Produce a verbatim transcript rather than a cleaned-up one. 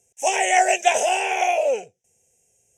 Fire in the hole!